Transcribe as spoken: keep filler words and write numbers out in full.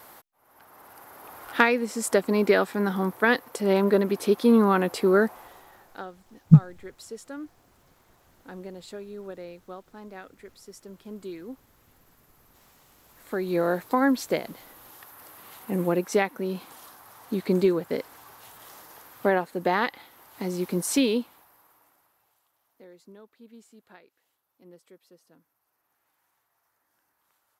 Hi, this is Stephanie Dale from the Home Front. Today I'm going to be taking you on a tour of our drip system. I'm going to show you what a well planned out drip system can do for your farmstead and what exactly you can do with it. Right off the bat, as you can see, there is no P V C pipe in this drip system.